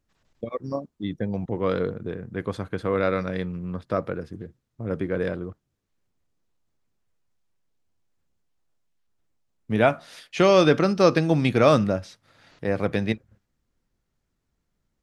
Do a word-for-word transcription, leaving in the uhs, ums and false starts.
horno y tengo un poco de, de- de cosas que sobraron ahí en unos tuppers, así que ahora picaré algo. Mirá, yo de pronto tengo un microondas. Eh, repentino.